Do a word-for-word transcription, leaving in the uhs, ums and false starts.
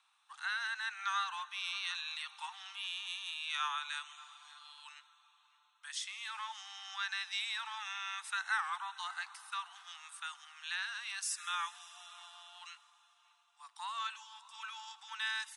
قرآنا عربيا لقوم يعلمون بشيرا ونذيرا فأعرض أكثرهم فهم لا يسمعون وقالوا قلوبنا